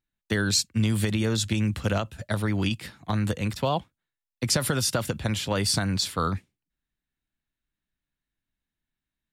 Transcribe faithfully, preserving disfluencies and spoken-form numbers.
there's new videos being put up every week on the Inktwell, except for the stuff that Penn Shalay sends for